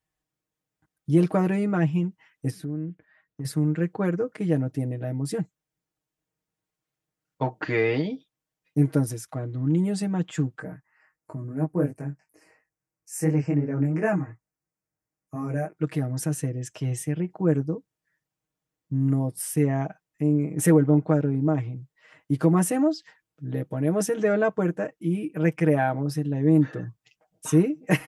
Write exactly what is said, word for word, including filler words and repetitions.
Y el cuadro de imagen es un, es un recuerdo que ya no tiene la emoción. Ok. Entonces, cuando un niño se machuca con una puerta, se le genera un engrama. Ahora lo que vamos a hacer es que ese recuerdo no sea, eh, se vuelva un cuadro de imagen. ¿Y cómo hacemos? Le ponemos el dedo en la puerta y recreamos el evento. ¿Sí?